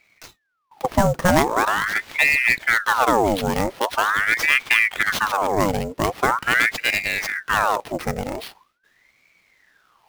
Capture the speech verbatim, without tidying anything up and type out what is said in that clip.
No comment.